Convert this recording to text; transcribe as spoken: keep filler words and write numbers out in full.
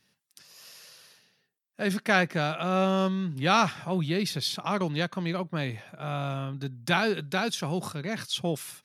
Even kijken. Um, ja, oh jezus. Aaron, jij kwam hier ook mee. Uh, de Du- het Duitse Hooggerechtshof